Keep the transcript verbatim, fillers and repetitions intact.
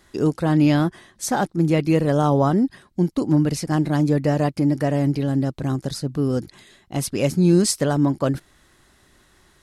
Ukraina saat menjadi relawan untuk membersihkan ranjau darat di negara yang dilanda perang tersebut. S B S News telah mengkonfirmasi